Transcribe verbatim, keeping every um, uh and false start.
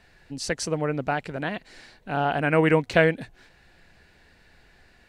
And six of them were in the back of the net. Uh, and I know we don't count